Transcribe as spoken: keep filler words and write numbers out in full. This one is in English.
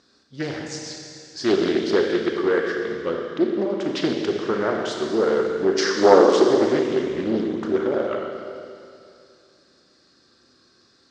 Yes, Sylvie accepted the correction, but did not attempt to pronounce the word, which was evidently new to her.